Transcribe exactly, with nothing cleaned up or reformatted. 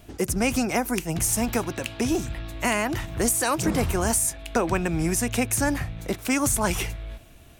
It's making everything sync up with the beat. And this sounds ridiculous, but when the music kicks in, it feels like